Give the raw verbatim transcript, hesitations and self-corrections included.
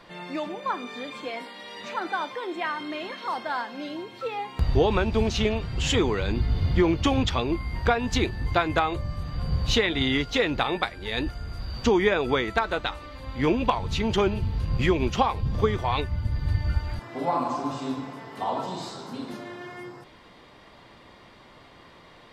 勇往直前，创造更加美好的明天。国门东兴税务人用忠诚、干净、担当，献礼建党百年，祝愿伟大的党永葆青春，永创辉煌。不忘初心，牢记使命。